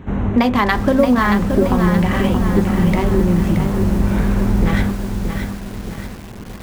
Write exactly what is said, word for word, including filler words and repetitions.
ในฐานะเพื่อนร่วมงานคือฟังได้คือฟังได้รู้ได้นะ